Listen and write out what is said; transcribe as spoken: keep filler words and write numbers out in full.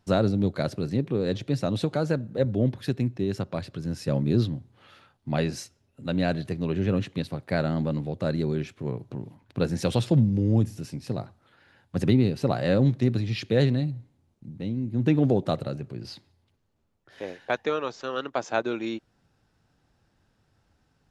áreas, no meu caso, por exemplo, é de pensar. No seu caso é, é bom porque você tem que ter essa parte presencial mesmo, mas na minha área de tecnologia eu geralmente penso, falo, caramba, não voltaria hoje pro, pro presencial, só se for muito, assim, sei lá. Mas é bem, sei lá, é um tempo assim, que a gente perde, né? Bem, não tem como voltar atrás depois. É, pra ter uma noção, ano passado eu li